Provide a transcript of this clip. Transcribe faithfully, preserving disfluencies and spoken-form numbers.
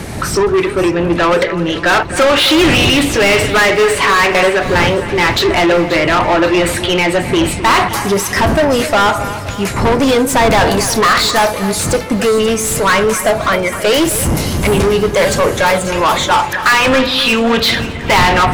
So beautiful even without makeup. So she really swears by this hack, that is applying natural aloe vera all over your skin as a face pack. You just cut the leaf off, you pull the inside out, you smash it up, and you stick the gooey, slimy stuff on your face, and you leave it there till it dries and you wash it off. I am a huge fan of